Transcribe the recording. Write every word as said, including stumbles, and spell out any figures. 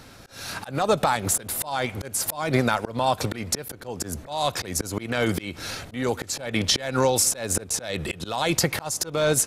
Another bank that's finding that remarkably difficult is Barclays. As we know, the New York Attorney General says that uh, it lied to customers.